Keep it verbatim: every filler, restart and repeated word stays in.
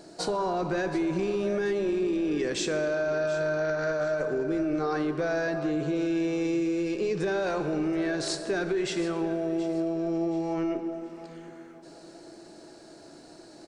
أصاب به من يشاء من عباده إذا هم يستبشرون